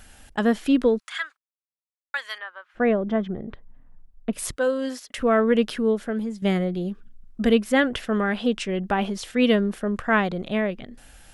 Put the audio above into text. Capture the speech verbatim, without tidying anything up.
of a feeble temper more than of a frail judgment, exposed to our ridicule from his vanity, but exempt from our hatred by his freedom from pride and arrogance.